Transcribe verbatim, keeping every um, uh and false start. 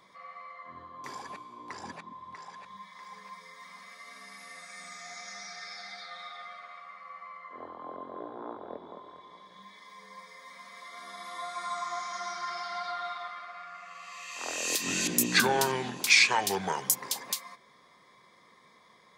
Giant salamander.